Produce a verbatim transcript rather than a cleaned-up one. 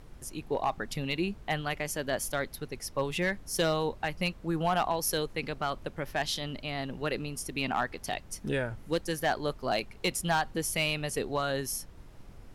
equal opportunity, and like I said, that starts with exposure. So I think we want to also think about the profession and what it means to be an architect. Yeah. What does that look like? It's not the same as it was